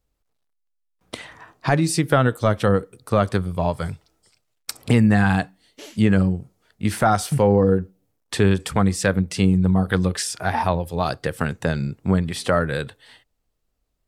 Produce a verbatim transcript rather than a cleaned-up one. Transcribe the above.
How do you see Founder Collector Collective evolving? In that, you know, you fast forward to twenty seventeen, the market looks a hell of a lot different than when you started.